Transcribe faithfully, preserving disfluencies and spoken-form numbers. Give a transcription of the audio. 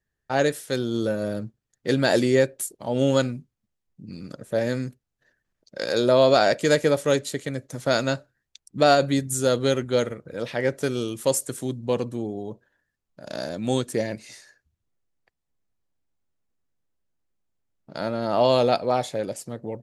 عارف ال- المقليات عموما، فاهم؟ اللي هو بقى كده كده فرايد تشيكن اتفقنا، بقى بيتزا برجر الحاجات الفاست فود برضو. آه، موت يعني. انا اه لا بعشق الاسماك برضو.